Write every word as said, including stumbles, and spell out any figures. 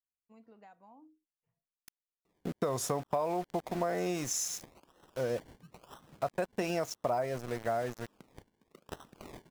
muito lugar bom? Então, São Paulo é um pouco mais... É, até tem as praias legais aqui.